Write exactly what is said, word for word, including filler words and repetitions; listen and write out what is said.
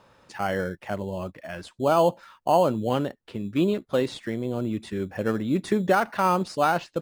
entire catalog as well, all in one convenient place streaming on YouTube. Head over to youtube dot com slash the